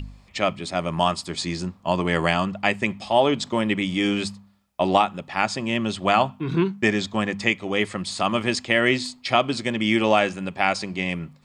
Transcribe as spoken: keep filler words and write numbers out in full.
Chubb just have a monster season all the way around. I think Pollard's going to be used a lot in the passing game as well. Mm-hmm. That is going to take away from some of his carries. Chubb is going to be utilized in the passing game